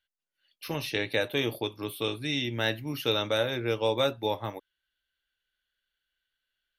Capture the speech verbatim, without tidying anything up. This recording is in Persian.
چون شرکت‌های خودروسازی مجبور شدن برای رقابت با هم